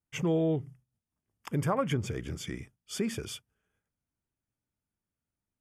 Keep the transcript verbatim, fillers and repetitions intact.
National Intelligence Agency, C S I S.